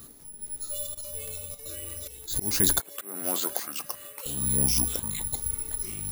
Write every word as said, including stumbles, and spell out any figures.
слушать крутую музыку. Музыку.